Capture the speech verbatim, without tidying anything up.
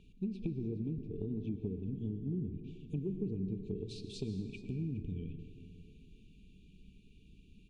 These figures of metal, as you call them, are wrong, and represent, of course, so much ground power.